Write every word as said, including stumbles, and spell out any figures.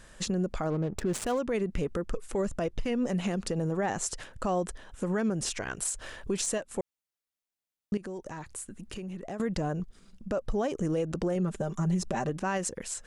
in the Parliament to a celebrated paper put forth by Pym and Hampden and the rest, called the Remonstrance, which set forth legal acts that the king had ever done, but politely laid the blame of them on his bad advisers.